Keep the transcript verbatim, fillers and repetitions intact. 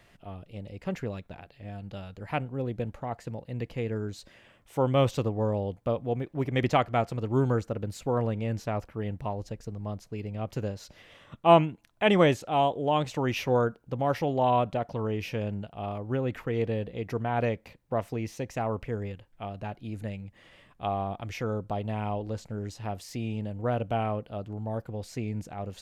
uh, in a country like that. And uh, there hadn't really been proximal indicators for most of the world, but we'll, we can maybe talk about some of the rumors that have been swirling in South Korean politics in the months leading up to this. Um, anyways, uh, long story short, the martial law declaration uh, really created a dramatic, roughly six-hour period uh, that evening. Uh, I'm sure by now listeners have seen and read about uh, the remarkable scenes out of